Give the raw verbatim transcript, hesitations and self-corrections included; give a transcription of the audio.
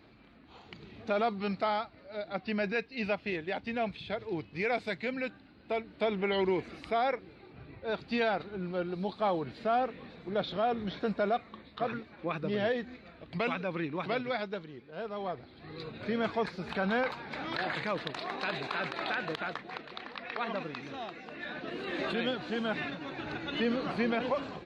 طلب نتاع اعتمادات اضافيه اللي اعطيناهم في شهر اوت، دراسه كملت طلب العروض صار، اختيار المقاول صار، والاشغال مش تنطلق قبل نهايه قبل واحد افريل قبل واحد افريل، هذا واضح. فيما يخص السكانات تعدى تعدى تعدى تعدى واحد افريل. فيما فيما فيما فيما